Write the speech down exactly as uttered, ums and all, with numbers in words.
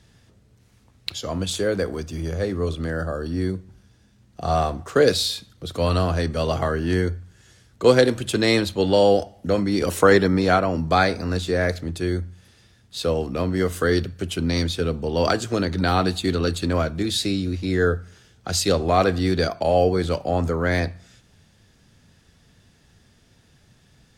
So I'm going to share that with you here. Hey, Rosemary, how are you? Um, Chris, what's going on? Hey, Bella, how are you? Go ahead and put your names below. Don't be afraid of me. I don't bite unless you ask me to. So don't be afraid to put your names here below. I just want to acknowledge you to let you know I do see you here. I see a lot of you that always are on the rant.